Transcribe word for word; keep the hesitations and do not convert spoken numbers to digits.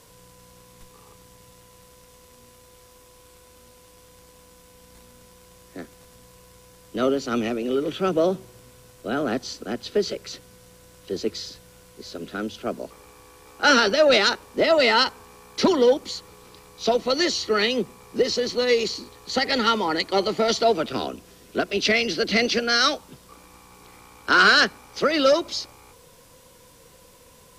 Here. Notice I'm having a little trouble. Well, that's, that's physics. Physics is sometimes trouble. Ah, there we are. There we are. Two loops. So for this string, this is the second harmonic or the first overtone. Let me change the tension now. Uh-huh. Three loops.